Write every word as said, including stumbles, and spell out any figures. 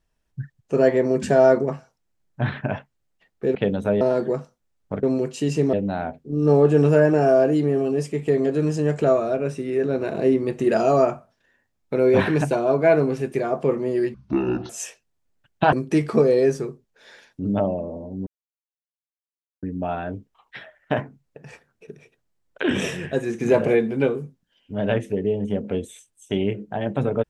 Tragué mucha agua, pero Que no sabía agua, por pero muchísima. qué nadar. No, yo no sabía nadar y mi hermano es que, que venga, yo le enseño a clavar así de la nada y me tiraba. Cuando veía que me estaba ahogando, pues se tiraba por mí. Y un tico de eso. No, muy mal. Así es que se Mala, aprende, ¿no? mala experiencia, pues sí, a mí me pasó algo